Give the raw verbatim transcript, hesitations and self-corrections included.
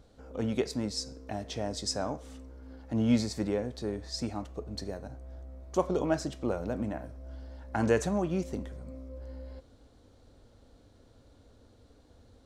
or you get some of these uh, chairs yourself and you use this video to see how to put them together, drop a little message below, let me know, and uh, tell me what you think of them.